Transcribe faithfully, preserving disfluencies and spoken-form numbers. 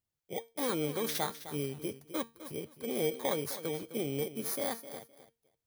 Och ändå satt Edith uppknuten i en korgstol inne i sätet.